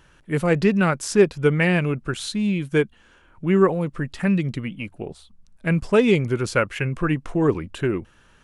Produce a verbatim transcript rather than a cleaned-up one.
If I did not sit, the man would perceive that we were only pretending to be equals, and playing the deception pretty poorly, too.